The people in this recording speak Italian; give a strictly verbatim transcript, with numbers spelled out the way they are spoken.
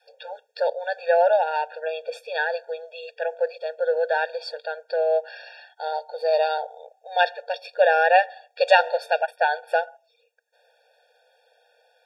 tutto. Una di loro ha problemi intestinali, quindi per un po' di tempo dovevo dargli soltanto uh, cos'era un marchio particolare che già costa abbastanza.